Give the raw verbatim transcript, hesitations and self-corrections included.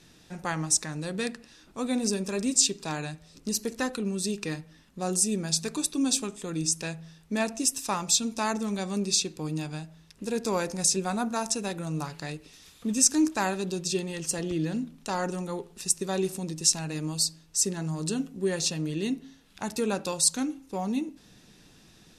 Parma Skanderbeg organizojnë traditë shqiptare, një spektakël muzike, vallëzimesh dhe kostumesh folkloriste me artistë famshëm të ardhur nga vendi shqiponjave. Drejtohet nga Silvana Braçe dhe Agron Llakaj. Midis këngëtarëve do të gjeni Elca Lilën, të ardhur nga Festivali i fundit i Sanremos, Sinan Hoxhën, Buja Qemilin, Artiola Toskën, Ponin,